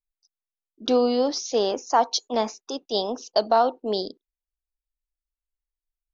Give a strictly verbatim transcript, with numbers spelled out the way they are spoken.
Do you say such nasty things about me?